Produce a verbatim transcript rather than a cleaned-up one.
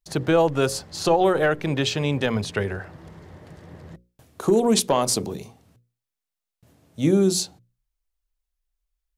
to build this solar air conditioning demonstrator. Cool responsibly. Use